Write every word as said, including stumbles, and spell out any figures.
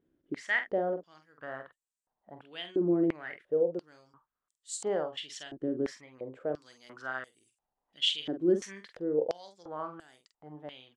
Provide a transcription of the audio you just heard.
He sat down upon her bed, and when the morning light filled the room, still she sat there listening in trembling anxiety, as she had listened through all the long night in vain.